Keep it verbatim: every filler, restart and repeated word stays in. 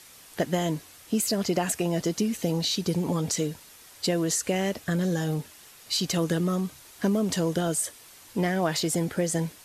But then he started asking her to do things she didn't want to. Jo was scared and alone. She told her mum. Her mum told us. Now Ash is in prison.